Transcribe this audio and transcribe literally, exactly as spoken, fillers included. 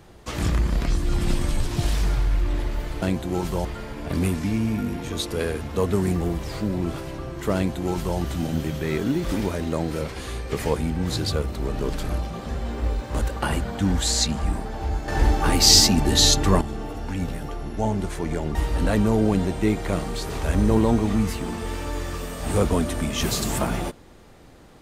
Trying to hold on. I may be just a doddering old fool, trying to hold on to mon bébé a little while longer before he loses her to a daughter. But I do see you. I see the strong, brilliant, wonderful young, and I know when the day comes that I'm no longer with you, you are going to be just fine.